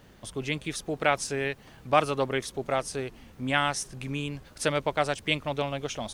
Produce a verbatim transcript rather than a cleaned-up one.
Dzięki współpracy, bardzo dobrej współpracy miast, gmin chcemy pokazać piękno Dolnego Śląska.